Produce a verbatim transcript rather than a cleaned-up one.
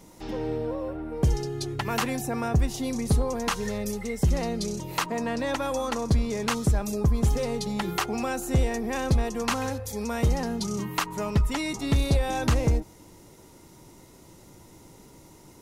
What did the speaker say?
My dreams and my vision be so heavy and it scare me. And I never wanna be a loser, moving steady. Kumasi and Hamaduma to Miami. From T G I